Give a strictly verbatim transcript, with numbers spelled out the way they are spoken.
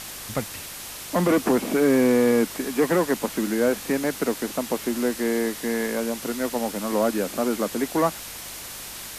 Hombre, pues eh, yo creo que posibilidades tiene, pero que es tan posible que, que haya un premio como que no lo haya, ¿sabes? La película